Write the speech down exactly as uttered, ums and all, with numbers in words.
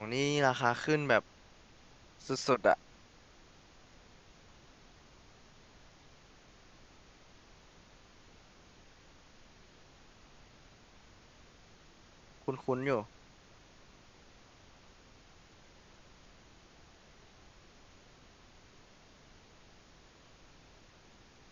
นี่ราคาขึ้นแบบสุดๆอะคุ้นๆอยู่